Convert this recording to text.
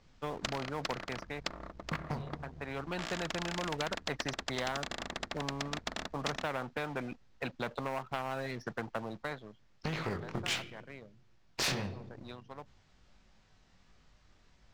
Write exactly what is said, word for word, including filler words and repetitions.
voy yo, porque es que eh, anteriormente en ese mismo lugar existía un, un restaurante donde el, el plato no bajaba de setenta mil pesos. Hijo de pucha. Hacia arriba. Sí. Entonces, y un solo